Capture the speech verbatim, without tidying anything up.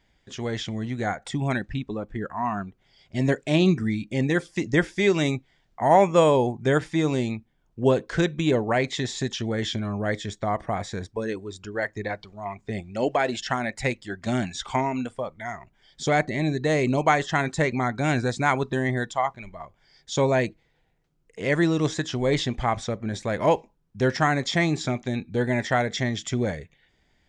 situation where you got two hundred people up here armed and they're angry and they're they're feeling, although they're feeling what could be a righteous situation or a righteous thought process, but it was directed at the wrong thing. Nobody's trying to take your guns. Calm the fuck down. So at the end of the day, nobody's trying to take my guns. That's not what they're in here talking about. So like every little situation pops up and it's like, oh, they're trying to change something. They're going to try to change two A.